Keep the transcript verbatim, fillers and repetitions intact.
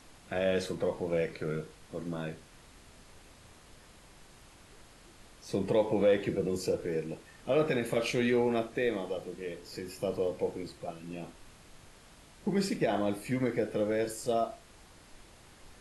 Eh, sono troppo vecchio io, ormai. Sono troppo vecchio per non saperlo. Allora te ne faccio io una a tema, dato che sei stato da poco in Spagna. Come si chiama il fiume che attraversa